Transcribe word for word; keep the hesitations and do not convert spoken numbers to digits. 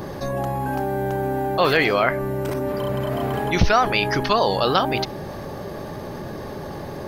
Oh, there you are. You found me, Kupo. Allow me to...